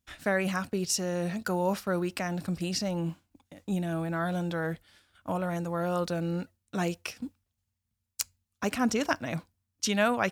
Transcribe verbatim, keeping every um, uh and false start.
very happy to go off for a weekend competing, you know, in Ireland or all around the world. And like, I can't do that now. Do you know, I